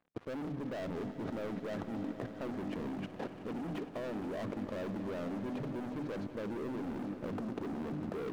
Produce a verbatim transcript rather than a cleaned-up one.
Defending the battle was not exactly a fighter change, but each army occupied the ground which had been possessed by the enemy at the beginning of the day.